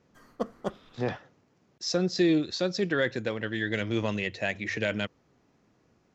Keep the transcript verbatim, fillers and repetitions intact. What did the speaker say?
Yeah. Sun Tzu, Sun Tzu directed that whenever you're going to move on the attack, you should have number